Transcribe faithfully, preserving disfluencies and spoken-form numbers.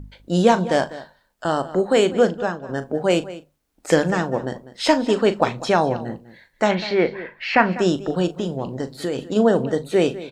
一样的，呃，不会论断我们，不会责难我们，上帝会管教我们，但是上帝不会定我们的罪，因为我们的罪